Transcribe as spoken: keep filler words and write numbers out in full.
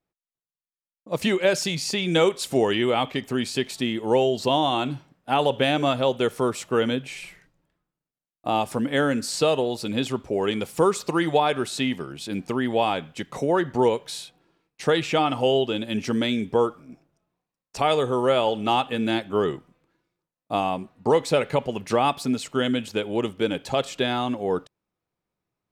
A few S E C notes for you. Outkick three sixty rolls on. Alabama held their first scrimmage. Uh, from Aaron Suttles and his reporting, the first three wide receivers in three wide, Ja'Cory Brooks, Trayshawn Holden, and Jermaine Burton. Tyler Harrell not in that group. Um, Brooks had a couple of drops in the scrimmage that would have been a touchdown or